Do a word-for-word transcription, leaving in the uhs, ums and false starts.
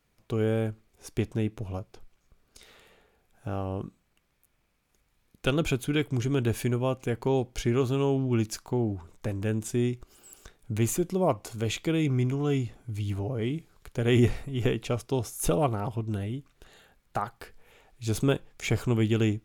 To je zpětný pohled. Tenhle předsudek můžeme definovat jako přirozenou lidskou tendenci vysvětlovat veškerý minulý vývoj, který je často zcela náhodný, tak, že jsme všechno viděli